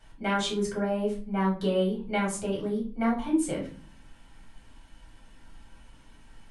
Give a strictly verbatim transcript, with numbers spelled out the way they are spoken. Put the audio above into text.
Now she was grave, now gay, now stately, now pensive.